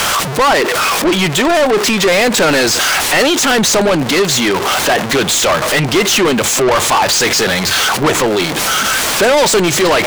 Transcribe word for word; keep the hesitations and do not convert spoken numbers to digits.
But what you do have with T J Antone is anytime someone gives you that good start and gets you into four, five, six innings with a lead, then all of a sudden you feel like,